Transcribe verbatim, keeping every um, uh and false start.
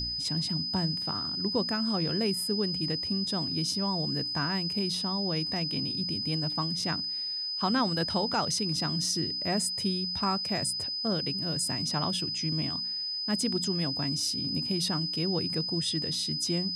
想想办法。如果刚好有类似问题的听众，也希望我们的答案可以稍微带给你一点点的方向。好，那我们的投稿信箱是 s t podcast 二零二三 小老鼠 gmail。 那记不住没有关系，你可以上给我一个故事的时间